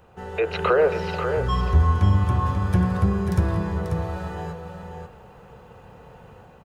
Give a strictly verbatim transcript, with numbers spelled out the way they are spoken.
It's Chris. It's Chris.